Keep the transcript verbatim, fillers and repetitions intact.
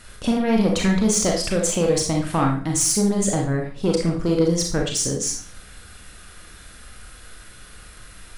Kinraid had turned his steps towards Haytersbank Farm as soon as ever he had completed his purchases.